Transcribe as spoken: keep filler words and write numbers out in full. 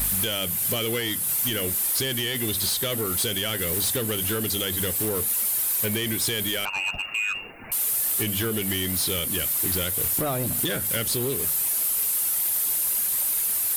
Uh, by the way, you know, San Diego was discovered, San Diego was discovered by the Germans in nineteen oh four, and named it San Diego. In German means, uh, yeah, exactly. Well, you know. Yeah, absolutely.